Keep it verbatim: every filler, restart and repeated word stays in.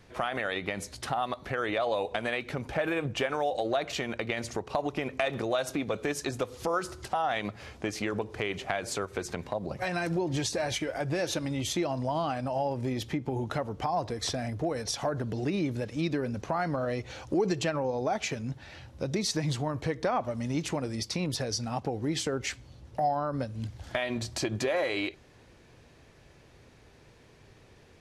primary against Tom Perriello, and then a competitive general election against Republican Ed Gillespie. But this is the first time this yearbook page has surfaced in public. And I will just ask you this. I mean, you see online all of these people who cover politics saying, boy, it's hard to believe that either in the primary or the general election that these things weren't picked up. I mean, each one of these teams has an Oppo research arm. And, and today,